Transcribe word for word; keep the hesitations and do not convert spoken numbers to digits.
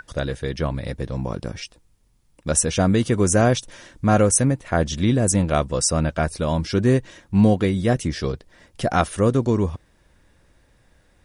مختلف جامعه به دنبال داشت. و سه‌شنبه‌ای که گذشت مراسم تجلیل از این غواصان قتل عام شده موقعیتی شد که افراد و گروه